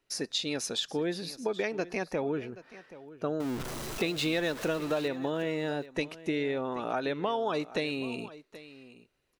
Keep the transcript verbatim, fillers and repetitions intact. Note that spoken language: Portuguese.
você tinha essas coisas, o bobear ainda tem até hoje, né? Então tem dinheiro entrando da Alemanha, tem que ter um alemão, aí tem